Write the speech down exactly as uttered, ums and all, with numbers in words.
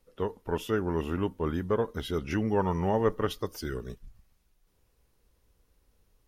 Prosegue lo sviluppo libero e si aggiungono nuove prestazioni.